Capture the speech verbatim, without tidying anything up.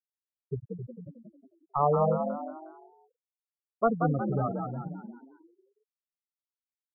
Ale bardzo naturalne.